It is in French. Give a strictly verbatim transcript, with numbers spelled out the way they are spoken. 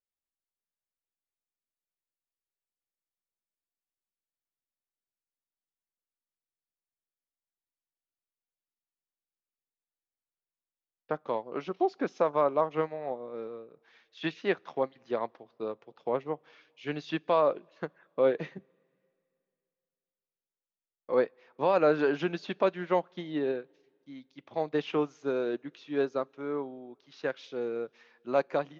D'accord. Je pense que ça va largement euh, suffire, trois mille dirhams pour, euh, pour trois jours. Je ne suis pas... Ouais, ouais. Voilà, je, je ne suis pas du genre qui, euh, qui, qui prend des choses euh, luxueuses un peu ou qui cherche euh, la qualité.